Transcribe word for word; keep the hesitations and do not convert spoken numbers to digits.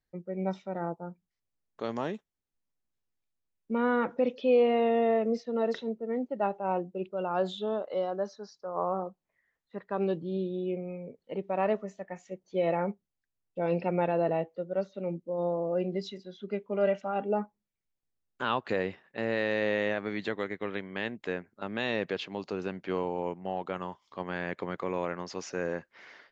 un po' indaffarata. Come mai? Ma perché mi sono recentemente data al bricolage e adesso sto cercando di mh, riparare questa cassettiera che ho in camera da letto, però sono un po' indeciso su che colore farla. Ah, ok. Eh, avevi già qualche colore in mente? A me piace molto, ad esempio, Mogano come, come colore. Non so se